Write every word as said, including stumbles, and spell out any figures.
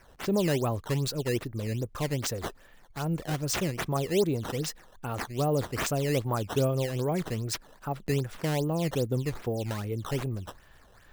Similar welcomes awaited me in the provinces, and ever since my audiences, as well as the sale of my journal and writings, have been far larger than before my imprisonment.